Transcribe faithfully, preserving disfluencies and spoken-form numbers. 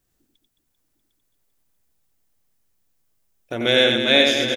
تمام ماشي.